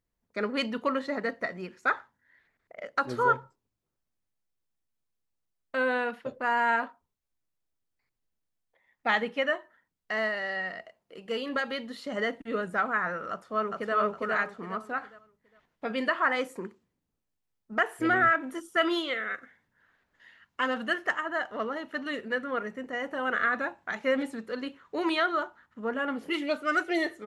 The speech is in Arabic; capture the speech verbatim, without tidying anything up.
كانوا بيدوا كله شهادات تقدير، صح؟ اطفال. بالظبط. آه ف ف- بعد كده آه جايين بقى بيدوا الشهادات بيوزعوها على الاطفال وكده، بقى وكله قاعد في المسرح، فبيندحوا على اسمي، بسمع جميل. عبد السميع. انا فضلت قاعده والله، فضلوا ينادوا مرتين ثلاثه وانا قاعده. بعد كده ميس بتقول لي قومي يلا، فبقول لها انا مش مش بس انا اسمي نسمه.